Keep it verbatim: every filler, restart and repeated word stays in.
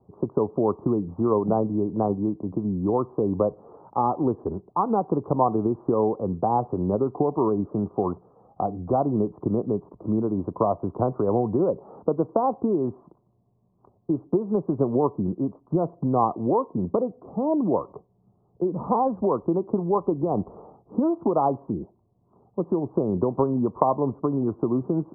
six oh four, two eight zero, nine eight nine eight to give you your say. But uh, listen, I'm not going to come onto this show and bash another corporation for uh, gutting its commitments to communities across this country. I won't do it. But the fact is, if business isn't working, it's just not working. But it can work. It has worked, and it can work again. Here's what I see. What's the old saying? Don't bring me your problems, bring me your solutions.